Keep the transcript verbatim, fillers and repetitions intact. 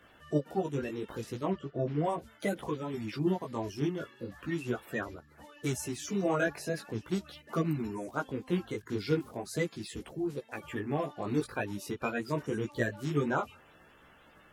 au cours de l'année précédente au moins quatre-vingt-huit jours dans une ou plusieurs fermes. Et c'est souvent là que ça se complique, comme nous l'ont raconté quelques jeunes Français qui se trouvent actuellement en Australie. C'est par exemple le cas d'Ilona,